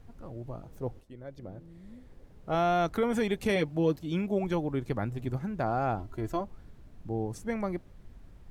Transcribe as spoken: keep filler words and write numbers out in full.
약간 오바스럽긴 하지만 아 그러면서 이렇게 뭐 인공적으로 이렇게 만들기도 한다. 그래서 뭐 수백만 개